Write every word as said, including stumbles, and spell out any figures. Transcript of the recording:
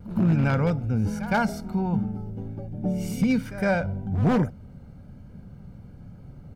народную сказку «Сивка-Бурка».